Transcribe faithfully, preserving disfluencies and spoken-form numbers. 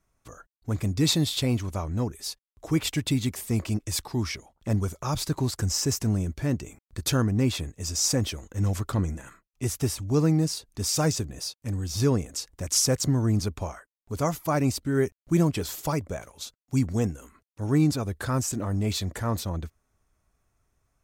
When conditions change without notice, quick strategic thinking is crucial. And with obstacles consistently impending, determination is essential in overcoming them. It's this willingness, decisiveness, and resilience that sets Marines apart. With our fighting spirit, we don't just fight battles, we win them. Marines are the constant our nation counts on to